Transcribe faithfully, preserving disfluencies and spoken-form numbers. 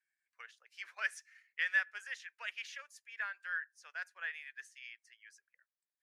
pushed like he was in that position. But he showed speed on dirt, so that's what I needed to see to use him here.